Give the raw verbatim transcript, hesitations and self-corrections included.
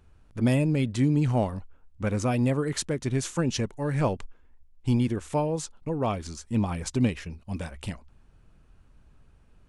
The man may do me harm, but as I never expected his friendship or help, he neither falls nor rises in my estimation on that account.